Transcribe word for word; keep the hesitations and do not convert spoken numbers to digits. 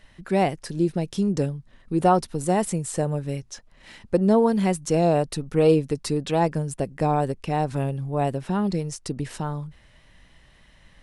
regret to leave my kingdom without possessing some of it, but no one has dared to brave the two dragons that guard the cavern where the fountain is to be found.